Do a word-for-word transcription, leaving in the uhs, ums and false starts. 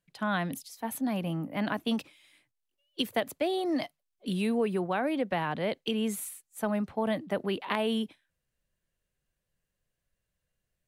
time. It's just fascinating. And I think if that's been you or you're worried about it, it is so important that we, A,